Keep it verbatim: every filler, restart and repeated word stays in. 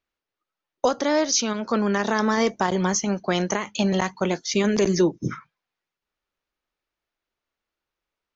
Otra versión con una rama de palma se encuentra en la colección del Louvre.